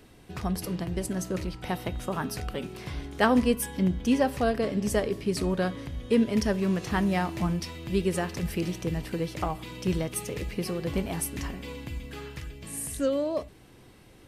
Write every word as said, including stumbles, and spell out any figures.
kommst, um dein Business wirklich perfekt voranzubringen. Darum geht es in dieser Folge, in dieser Episode, im Interview mit Tanja und wie gesagt, empfehle ich dir natürlich auch die letzte Episode, den ersten Teil. So,